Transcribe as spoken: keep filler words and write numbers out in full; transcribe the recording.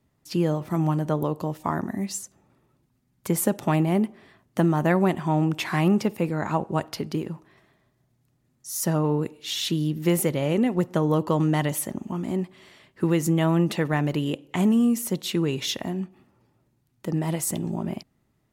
steal from one of the local farmers. Disappointed, the mother went home trying to figure out what to do. So she visited with the local medicine woman who was known to remedy any situation. The medicine woman